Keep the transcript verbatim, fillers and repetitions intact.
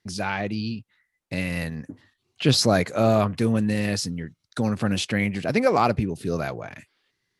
anxiety and just like, oh, I'm doing this, and you're going in front of strangers. I think a lot of people feel that way.